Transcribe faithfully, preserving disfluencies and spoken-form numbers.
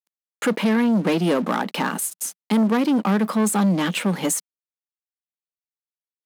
preparing radio broadcasts, and writing articles on natural history.